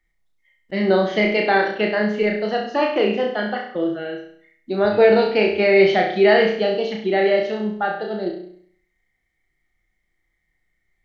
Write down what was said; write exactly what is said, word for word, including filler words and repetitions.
Pues no sé qué tan, qué tan cierto, o sea, tú sabes que dicen tantas cosas. Yo me acuerdo que, que de Shakira decían que Shakira había hecho un pacto con el